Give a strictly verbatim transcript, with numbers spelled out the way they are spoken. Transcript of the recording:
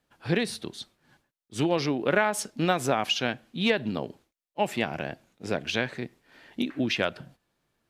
Chrystus złożył raz na zawsze jedną ofiarę za grzechy i usiadł